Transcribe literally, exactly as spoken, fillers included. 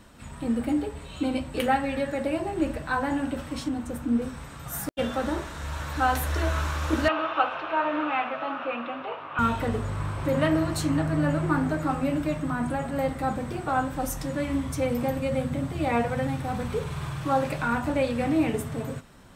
ఎందుకంటే నేను ఇలా వీడియో పెట్టగానే మీకు అలా నోటిఫికేషన్ వచ్చేస్తుంది. సరిపోదాం. ఫస్ట్ పిల్లలు ఫస్ట్ కారణం ఏడటానికి ఏంటంటే ఆకలి. పిల్లలు చిన్నపిల్లలు మనతో కమ్యూనికేట్ మాట్లాడలేరు కాబట్టి వాళ్ళు ఫస్ట్ చేయగలిగేది ఏంటంటే ఏడవడమే. కాబట్టి వాళ్ళకి ఆకలి వేయగానే ఏడుస్తారు.